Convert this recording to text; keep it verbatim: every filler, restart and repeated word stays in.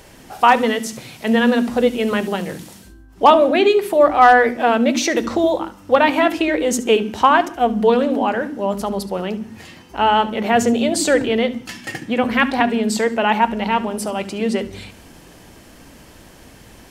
five minutes, and then I'm going to put it in my blender. While we're waiting for our uh, mixture to cool, what I have here is a pot of boiling water. Well, it's almost boiling. Um, it has an insert in it. You don't have to have the insert, but I happen to have one, so I like to use it.